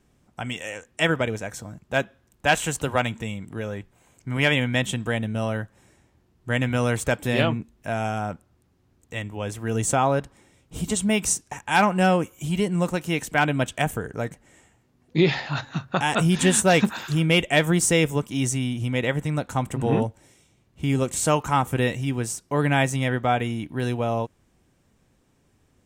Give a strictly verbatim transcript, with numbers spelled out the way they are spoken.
I mean, everybody was excellent. That That's just the running theme, really. I mean, we haven't even mentioned Brandon Miller. Brandon Miller stepped in yep. uh, and was really solid. He just makes, I don't know, he didn't look like he expounded much effort. Like, yeah, uh, he just like, he made every save look easy. He made everything look comfortable. Mm-hmm. He looked so confident. He was organizing everybody really well.